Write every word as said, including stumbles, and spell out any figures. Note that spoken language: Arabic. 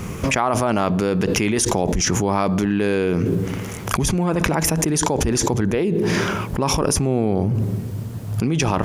مش عارف انا بالتلسكوب يشوفوها بال واسمه هذاك العكس تاع التلسكوب، تلسكوب البعيد، والاخر اسمه المجهر،